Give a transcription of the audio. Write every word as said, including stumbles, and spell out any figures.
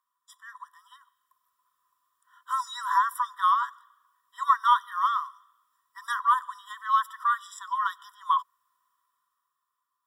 Spirit within you, whom you have from God. You are not your own. Isn't that right? When you gave your life to Christ, you said, Lord, I give you my